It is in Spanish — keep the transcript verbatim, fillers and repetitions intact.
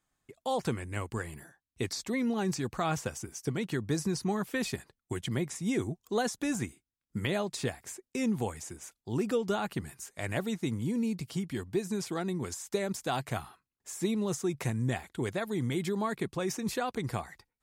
The ultimate no-brainer. It streamlines your processes to make your business more efficient, which makes you less busy. Mail checks, invoices, legal documents, and everything you need to keep your business running with Stamps dot com. Seamlessly connect with every major marketplace and shopping cart.